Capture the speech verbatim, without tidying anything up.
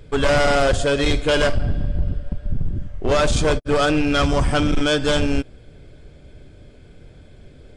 لا شريك له وأشهد أن محمدًا